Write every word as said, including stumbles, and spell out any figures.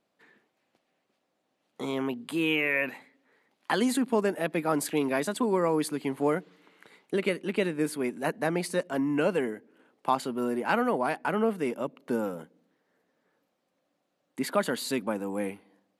Oh my god. At least we pulled an epic on screen, guys. That's what we're always looking for. Look at it, look at it this way. That that makes it another possibility. I don't know why. I don't know if they upped the... These cards are sick, by the way.